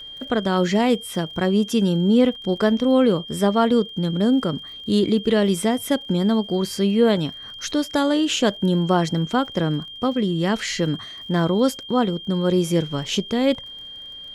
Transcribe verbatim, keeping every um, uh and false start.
Продолжается проведение мер по контролю за валютным рынком и либерализация обменного курса юаня, что стало еще одним важным фактором, повлиявшим на рост валютного резерва, считает